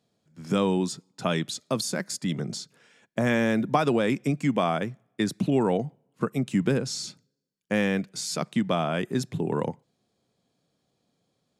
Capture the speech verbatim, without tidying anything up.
those types of sex demons. And by the way, incubi is plural for incubus, and succubi is plural.